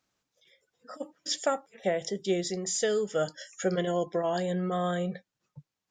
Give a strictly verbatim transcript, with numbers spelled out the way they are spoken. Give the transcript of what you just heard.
The cup was fabricated using silver from an O'Brien mine.